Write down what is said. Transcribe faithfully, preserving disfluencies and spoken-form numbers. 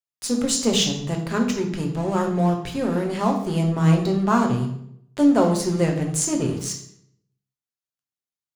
Superstition that country people are more pure and healthy in mind and body than those who live in cities.